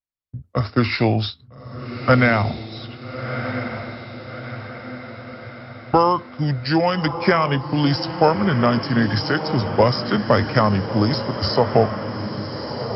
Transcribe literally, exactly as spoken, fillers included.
Officials announced. Burke, who joined the county police department in nineteen eighty-six, was busted by county police with the Suffolk